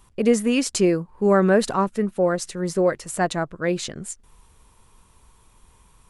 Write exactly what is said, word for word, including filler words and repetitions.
It is these two who are most often forced to resort to such operations.